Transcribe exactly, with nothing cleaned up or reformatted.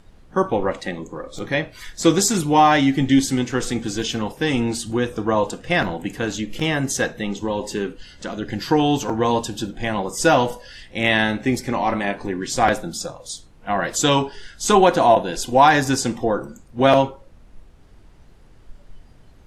purple rectangle grows, okay? So this is why you can do some interesting positional things with the relative panel, because you can set things relative to other controls or relative to the panel itself, and things can automatically resize themselves. All right, so, so what to all this? Why is this important? Well,